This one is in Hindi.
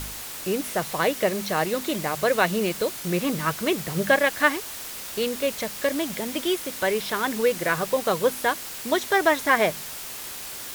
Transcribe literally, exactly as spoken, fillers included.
इन सफाई कर्मचारियों की लापरवाही ने तो मेरे नाक में दम कर रखा है। इनके चक्कर में गंदगी से परेशान हुए ग्राहकों का गुस्सा मुझ पर बरसा है।